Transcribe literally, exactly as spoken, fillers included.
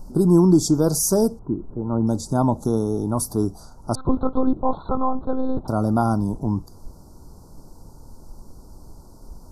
I primi undici versetti, e noi immaginiamo che i nostri ascoltatori possano anche avere tra le mani un